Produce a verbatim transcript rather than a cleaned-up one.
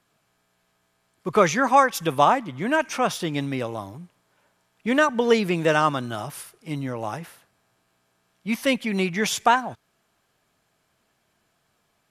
Because your heart's divided. You're not trusting in me alone. You're not believing that I'm enough in your life. You think you need your spouse.